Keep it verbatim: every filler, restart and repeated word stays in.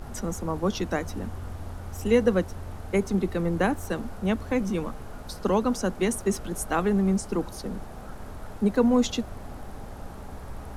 на самого читателя. Следовать этим рекомендациям необходимо в строгом соответствии с представленными инструкциями. Никому из читателей